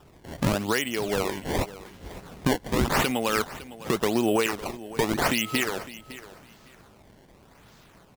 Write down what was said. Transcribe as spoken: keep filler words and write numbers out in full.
on radio waves. Look very similar with the little wave that we see here.